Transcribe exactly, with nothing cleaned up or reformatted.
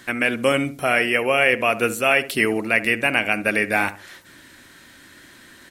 ملبورن په یوه عبادتځای کې اورلګیدنه غندلې ده.